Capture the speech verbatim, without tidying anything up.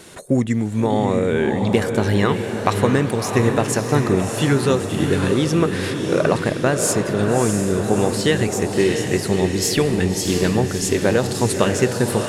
proue du mouvement euh, libertarien, parfois même considérée par certains comme une philosophe du libéralisme, euh, alors qu'à la base c'était vraiment une romancière et que c'était, c'était son ambition, même si évidemment que ses valeurs transparaissaient très fortement.